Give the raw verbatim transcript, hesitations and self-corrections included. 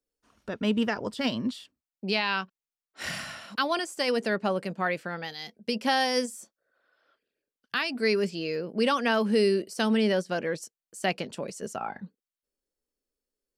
But maybe that will change. Yeah. I want to stay with the Republican Party for a minute because I agree with you. We don't know who so many of those voters' second choices are.